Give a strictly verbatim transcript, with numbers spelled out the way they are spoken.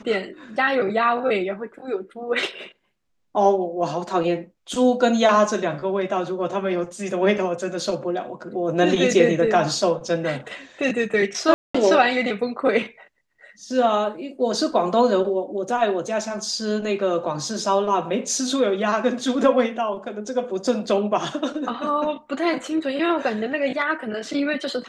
点鸭有鸭味，然后猪有猪味。哦，我我好讨厌猪跟鸭这两个味道，如果他们有自己的味道，我真的受不了。我我能理解你的感受，真的。对对对，吃吃完有点崩溃。是啊，我是广东人，我我在我家乡吃那个广式烧腊，没吃出有鸭跟猪的味道，可能这个不正宗吧。哦，不太清楚，因为我感觉那个鸭可能是因为就是